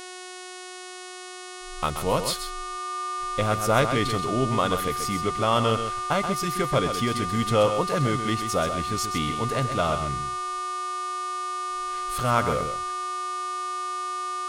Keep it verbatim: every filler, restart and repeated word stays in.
Antwort: Er hat seitlich und oben eine flexible Plane, eignet sich für palettierte Güter und ermöglicht seitliches Be- und Entladen. Frage: